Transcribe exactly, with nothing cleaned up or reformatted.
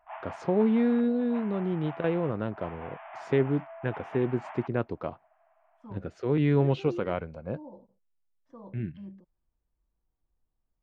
がそういうのに似たような、なんかあの、生物、なんか生物的なとか、なんかそう。そういうそれ面で白さがあ言るんだね。と、そうう、ん。えっと、